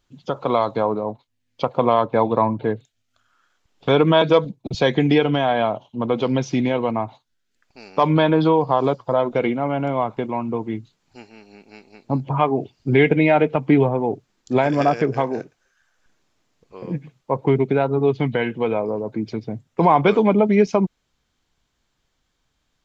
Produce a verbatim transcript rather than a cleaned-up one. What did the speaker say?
चक्कर लगा के आओ जाओ, चक्कर लगा के आओ ग्राउंड के। फिर मैं जब सेकंड ईयर में आया, मतलब जब मैं सीनियर बना, हम्म। तब मैंने जो हालत खराब करी ना मैंने वहां के लॉन्डो की। हम्म। हम्म। हम्म। हम्म। अब भागो, लेट नहीं आ रहे तब भी भागो, लाइन बना के भागो। ओ। और कोई रुक जाता तो उसमें बेल्ट बजाता था पीछे से। तो वहां पे तो तो मतलब ये सब